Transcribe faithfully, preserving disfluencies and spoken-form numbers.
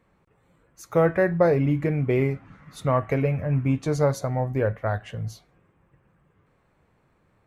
Skirted by Iligan Bay, snorkeling and beaches are some of the attractions.